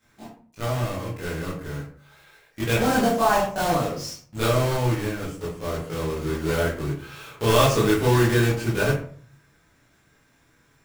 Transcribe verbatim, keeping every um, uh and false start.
Oh, okay, okay. Yeah. One of the five fellows. No, yes, the five fellows, exactly. Well, awesome. Before we get into that